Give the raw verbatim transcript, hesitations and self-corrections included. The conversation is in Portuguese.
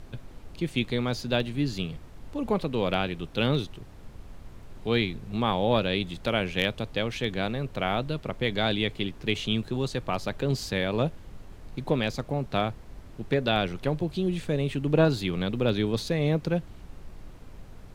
que fica em uma cidade vizinha. Por conta do horário e do trânsito, foi uma hora aí de trajeto até eu chegar na entrada para pegar ali aquele trechinho que você passa a cancela e começa a contar o pedágio, que é um pouquinho diferente do Brasil, né? Do Brasil você entra,